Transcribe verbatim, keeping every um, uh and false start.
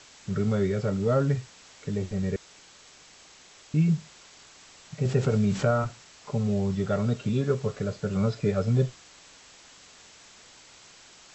un ritmo de vida saludable que le genere y que te permita como llegar a un equilibrio, porque las personas que hacen de